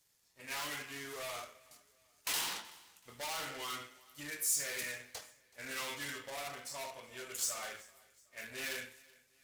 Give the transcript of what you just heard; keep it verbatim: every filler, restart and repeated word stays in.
And now I'm going to do uh, the bottom one, get it set in, and then I'll do the bottom and top on the other side, and then